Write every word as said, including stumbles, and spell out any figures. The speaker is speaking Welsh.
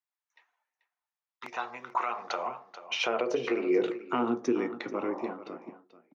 Bydd angen gwrando, siarad yn glir a dilyn cyfarwyddiadau.